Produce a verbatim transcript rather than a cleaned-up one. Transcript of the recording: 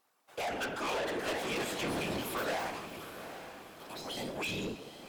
and the good that He is doing for them. We